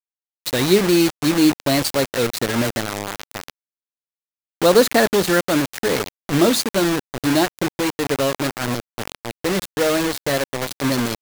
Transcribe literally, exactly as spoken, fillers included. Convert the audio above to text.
So you need you need plants like oaks that are making a lot of honey. Well, those caterpillars are up on the tree. Most of them do not complete their development on the tree. They finish growing as caterpillars, and then they